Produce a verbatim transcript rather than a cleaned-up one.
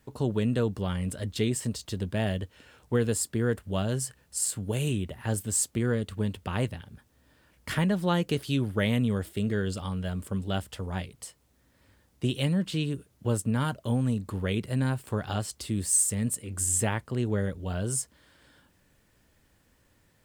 window blinds adjacent to the bed where the spirit was swayed as the spirit went by them, kind of like if you ran your fingers on them from left to right. The energy was not only great enough for us to sense exactly where it was,